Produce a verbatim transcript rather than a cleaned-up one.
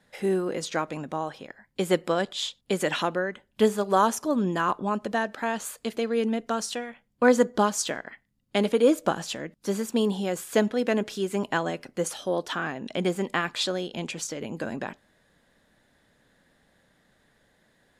Who is dropping the ball here? Is it Butch? Is it Hubbard? Does the law school not want the bad press if they readmit Buster? Or is it Buster? And if it is Buster, does this mean he has simply been appeasing Alec this whole time and isn't actually interested in going back?